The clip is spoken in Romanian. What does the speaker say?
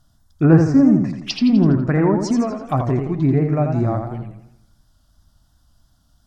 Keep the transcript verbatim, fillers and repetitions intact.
Lăsând cinul preoților, a trecut direct la diaconi.